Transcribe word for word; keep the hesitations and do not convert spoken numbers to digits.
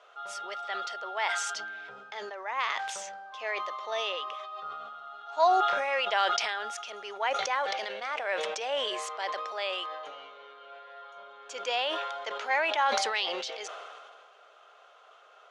with them to the west, and the rats carried the plague. Whole prairie dog towns can be wiped out in a matter of days by the plague. Today, the prairie dog's range is